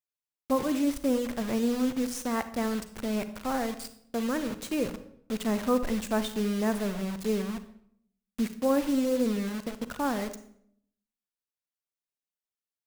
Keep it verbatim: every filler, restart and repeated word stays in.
What would you think of anyone who sat down to play at cards for money too, which I hope and trust you never will do, before he knew the names of the cards?